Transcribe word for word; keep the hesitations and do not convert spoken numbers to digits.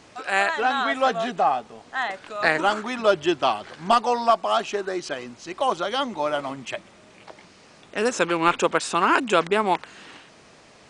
Eh, tranquillo agitato, ecco. Eh. tranquillo agitato, ma con la pace dei sensi, cosa che ancora non c'è. E adesso abbiamo un altro personaggio, abbiamo